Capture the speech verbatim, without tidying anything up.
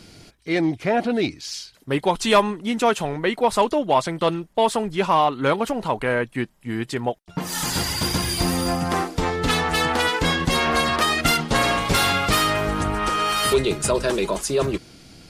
In Cantonese， 美國之音現在從美國首都華盛頓播送以下兩個鐘頭嘅粵語節目。歡迎收聽美國之音粵